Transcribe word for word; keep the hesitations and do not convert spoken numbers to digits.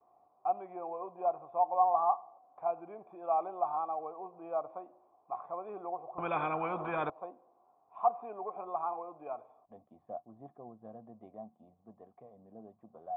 amnigiina way u diyaarisay soo qaban lahaa kaadiriintii ilaalin lahaana way u diyaarisay maxkamadihii lagu xukumi lahaana way u diyaarisay xabsi lagu xir lahaana way u diyaarisay dhankiisa wasiirka wasaaradda deegaanka iyo isbeddelka cimilada Jubbaland